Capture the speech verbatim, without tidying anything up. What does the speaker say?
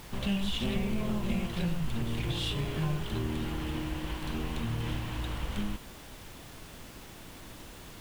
担心你的那些